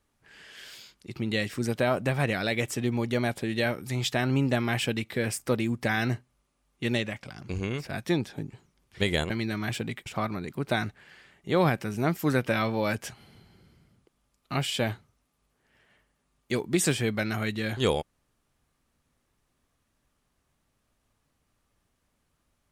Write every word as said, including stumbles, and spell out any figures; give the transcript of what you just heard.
Itt mindjárt egy fúzata, de várja a legegyszerűbb módja, mert hogy ugye az Instán minden második sztori után jön egy reklám. Uh-huh. Feltűnt, hogy igen. Minden második és harmadik után. Jó, hát az nem fúzata volt. Az se. Jó, biztos vagyok benne, hogy... Jó.